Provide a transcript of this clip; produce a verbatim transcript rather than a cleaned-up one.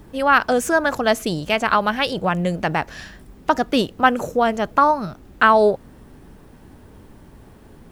ที่ว่าเออเสื้อมันคนละสีแกจะเอามาให้อีกวันนึงแต่แบบปกติมันควรจะต้องเอา